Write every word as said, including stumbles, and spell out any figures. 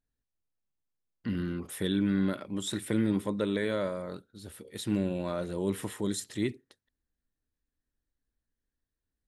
أمم، فيلم بص الفيلم المفضل ليا زف... اسمه ذا وولف اوف وول ستريت.